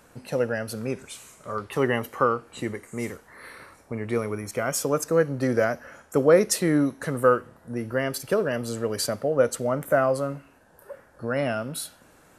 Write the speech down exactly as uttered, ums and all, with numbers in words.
kilograms and meters, or kilograms per cubic meter when you're dealing with these guys. So let's go ahead and do that. The way to convert the grams to kilograms is really simple. That's one thousand grams